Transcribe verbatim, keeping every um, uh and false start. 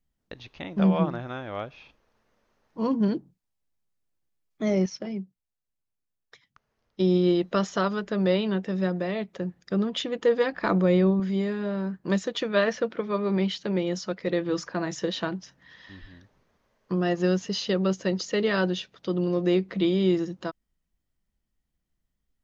É de quem? Da Uhum. Warner, né? Eu acho. Uhum. É isso aí. E passava também na T V aberta. Eu não tive T V a cabo, aí eu via. Mas se eu tivesse, eu provavelmente também ia só querer ver os canais fechados. Uhum. Mas eu assistia bastante seriado, tipo, Todo Mundo Odeia o Chris e tal.